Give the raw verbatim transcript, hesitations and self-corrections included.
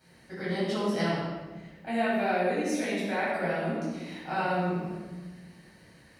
For credentials and what? I have a really strange background. Um